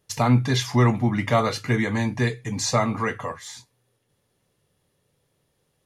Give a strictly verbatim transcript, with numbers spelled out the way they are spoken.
Las restantes fueron publicadas previamente en Sun Records.